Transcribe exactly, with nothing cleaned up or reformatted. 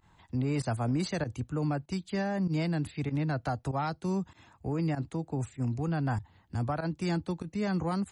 Ny zava-misy ara-diplomatika ny ainan'ny firenena tato ato hoy ny antoko fiombonana. Nambaran'ity antoko ity androany